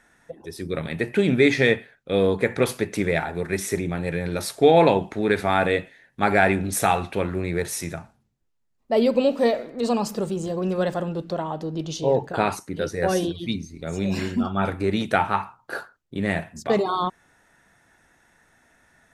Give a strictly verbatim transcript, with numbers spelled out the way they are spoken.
Sicuramente. E tu invece, eh, che prospettive hai? Vorresti rimanere nella scuola oppure fare magari un salto all'università? Beh, io comunque, io sono astrofisica, quindi vorrei fare un dottorato di Oh, ricerca caspita, e sei poi, astrofisica, sì, quindi una Margherita Hack in erba. speriamo.